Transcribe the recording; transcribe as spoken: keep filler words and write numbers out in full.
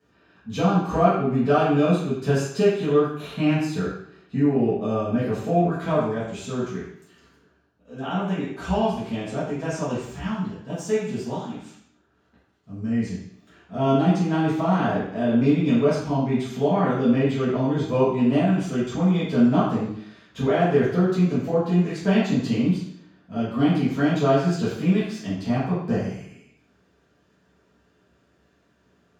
John Kruk will be diagnosed with testicular cancer. He will uh, make a full recovery after surgery. Now, I don't think it caused the cancer. I think that's how they found it. That saved his life. Amazing. Uh, nineteen ninety-five, at a meeting in West Palm Beach, Florida, the Major League owners vote unanimously twenty-eight to nothing to add their thirteenth and fourteenth expansion teams, uh, granting franchises to Phoenix and Tampa Bay.